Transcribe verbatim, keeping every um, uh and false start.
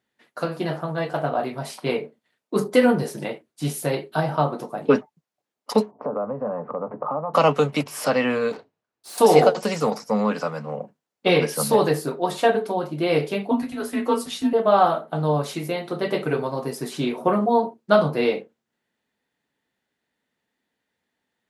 過激な考え方がありまして、売ってるんですね。実際、iHerb とかに。取っちゃダメじゃないですか。だって体から分泌される、生活リズムを整えるための、ええ、そうです。おっしゃる通りで、健康的な生活してれば、あの、自然と出てくるものですし、ホルモンなので、